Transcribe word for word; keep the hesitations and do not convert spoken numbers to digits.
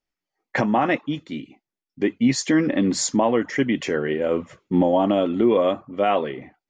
Kamana Iki, the eastern and smaller tributary of Moanalua Valley.